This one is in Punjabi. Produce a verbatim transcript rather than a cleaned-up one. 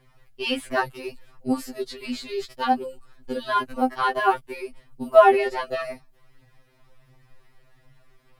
ਇਸ ਕਰਕੇ ਉਸ ਵਿਚਲੀ ਸ਼੍ਰੇਸ਼ਟਤਾ ਨੂੰ ਤੁਲਨਾਤਮਕ ਆਧਾਰ ਤੇ ਉਗਾੜਿਆ ਜਾਂਦਾ ਹੈ।